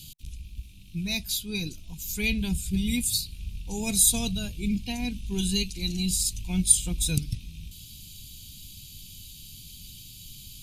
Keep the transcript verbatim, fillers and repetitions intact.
Maxwell, a friend of Phillips, oversaw the entire project and its construction.